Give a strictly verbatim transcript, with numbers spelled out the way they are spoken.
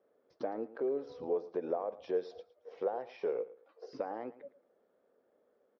Tankers was the largest. "Flasher" sank